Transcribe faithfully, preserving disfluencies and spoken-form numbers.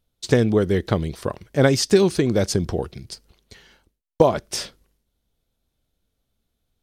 understand where they're coming from. And I still think that's important. But